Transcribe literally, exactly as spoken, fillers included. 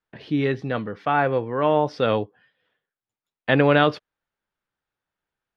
he is number five overall. So anyone else?